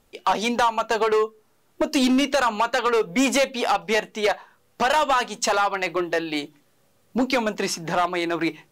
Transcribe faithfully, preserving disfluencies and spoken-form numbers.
ಅಹಿಂದ ಮತಗಳು ಮತ್ತು ಇನ್ನಿತರ ಮತಗಳು ಬಿಜೆಪಿ ಅಭ್ಯರ್ಥಿಯ ಪರವಾಗಿ ಚಲಾವಣೆಗೊಂಡಲ್ಲಿ ಮುಖ್ಯಮಂತ್ರಿ ಸಿದ್ದರಾಮಯ್ಯನವರಿಗೆ